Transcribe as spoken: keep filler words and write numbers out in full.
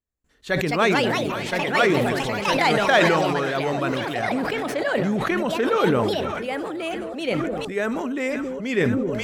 Ya que no hay, ya que no hay, está el hongo de la bomba nuclear. Dibujemos el holo. Dibujemos el holo. Digámosle, miren. Digámosle, miren.